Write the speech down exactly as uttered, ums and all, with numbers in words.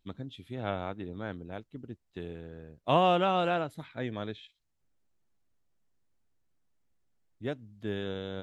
ما كانش فيها عادل امام، العيال كبرت. اه آه، لا لا لا صح، اي معلش. يد.